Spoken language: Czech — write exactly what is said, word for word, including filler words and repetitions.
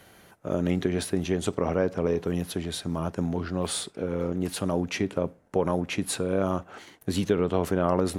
Není to, že jste že něco prohrajete, ale je to něco, že se máte možnost něco naučit a ponaučit se a vzít to do toho finále